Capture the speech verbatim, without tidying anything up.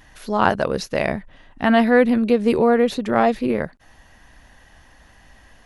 fly that was there, and I heard him give the order to drive here.